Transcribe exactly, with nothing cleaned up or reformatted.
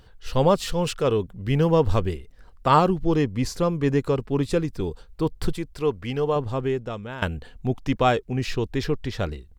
সমাজ সংস্কারক বিনোবা ভাবে, তাঁর উপরে বিশ্রাম বেদেকর পরিচালিত তথ্যচিত্র বিনোবা ভাবে, দ্য ম্যান মুক্তি পায় উনিশশো তেষট্টি সালে।